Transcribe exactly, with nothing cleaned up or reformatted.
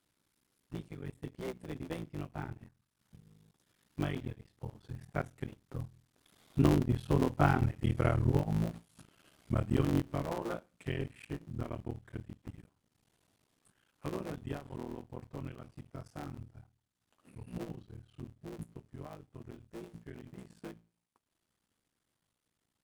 di che queste pietre diventino pane. Ma egli rispose: sta scritto, non di solo pane vivrà l'uomo, ma di ogni parola che esce dalla bocca di Dio. Allora il diavolo lo portò nella città santa, lo pose sul punto più alto del tempio e gli disse: